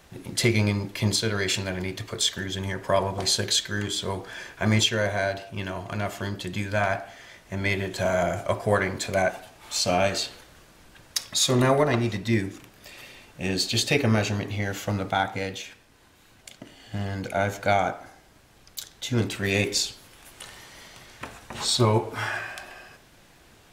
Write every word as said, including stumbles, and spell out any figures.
taking in consideration that I need to put screws in here, probably six screws. So I made sure I had, you know, enough room to do that and made it uh, according to that size. So now what I need to do is just take a measurement here from the back edge, and I've got two and three eighths. So